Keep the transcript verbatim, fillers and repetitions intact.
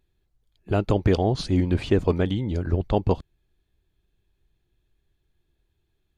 L'intempérance et une fièvre maligne l'ont emporté.